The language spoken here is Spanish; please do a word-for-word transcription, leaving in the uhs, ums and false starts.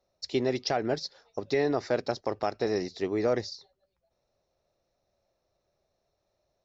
Skinner y Chalmers obtienen ofertas por parte de distribuidores.